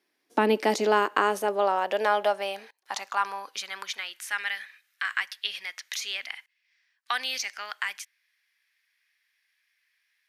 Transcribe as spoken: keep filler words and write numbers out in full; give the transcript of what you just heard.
Panikařila a zavolala Donaldovi a řekla mu, že nemůže najít Summer a ať i hned přijede. On jí řekl, ať